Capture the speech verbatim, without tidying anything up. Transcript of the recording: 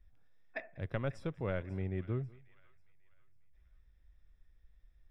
Ouais. Euh, comment tu fais pour arrimer les deux?